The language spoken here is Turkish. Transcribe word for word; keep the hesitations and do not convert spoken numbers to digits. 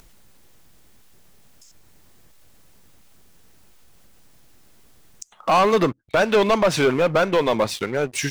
Anladım. Ben de ondan bahsediyorum ya. Ben de ondan bahsediyorum ya. Şu